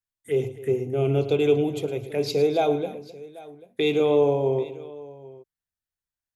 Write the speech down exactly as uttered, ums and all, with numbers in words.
Este, no, no tolero mucho la distancia del aula, pero